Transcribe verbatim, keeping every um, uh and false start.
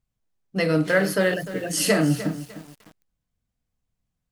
De control sobre la situación.